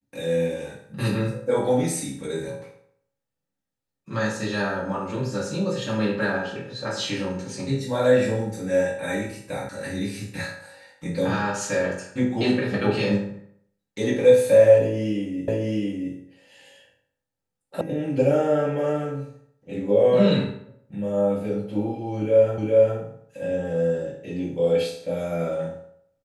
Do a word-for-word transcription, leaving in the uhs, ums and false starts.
Uhum. Até eu convenci, por exemplo. Mas vocês já moram juntos assim ou você chama ele pra assistir junto, A assim? gente mora junto, né? Aí que tá, aí que tá. Então, Ah, certo. E ele ficou um prefere o pouquinho. quê? Ele prefere um drama, ele gosta de Hum, uma aventura, é, ele gosta.